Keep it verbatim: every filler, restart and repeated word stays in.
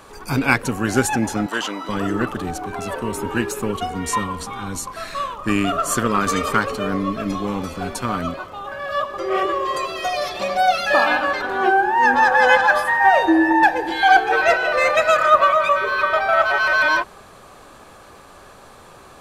an act of resistance envisioned by Euripides, because of course the Greeks thought of themselves as the civilizing factor in, in the world of their time.